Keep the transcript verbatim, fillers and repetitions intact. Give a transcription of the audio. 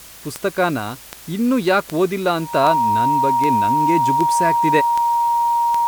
ಪುಸ್ತಕನ ಇನ್ನೂ ಯಾಕ್ ಓದಿಲ್ಲ ಅಂತ ನನ್ ಬಗ್ಗೆ ನಂಗೇ ಜುಗುಪ್ಸೆ ಆಗ್ತಿದೆ.